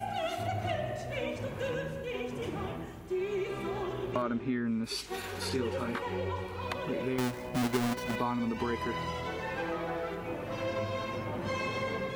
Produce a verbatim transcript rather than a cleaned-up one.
Bottom here in this steel pipe, right there, and we go into the bottom of the breaker.